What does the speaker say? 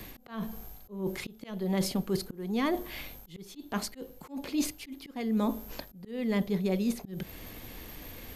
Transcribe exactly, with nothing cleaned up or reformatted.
pas aux critères de nation postcoloniale, je cite, parce que complice culturellement de l'impérialisme.